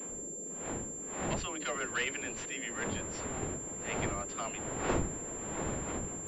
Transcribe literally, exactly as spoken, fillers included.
Also, we covered Raven and Stevie Richards taking on Tommy.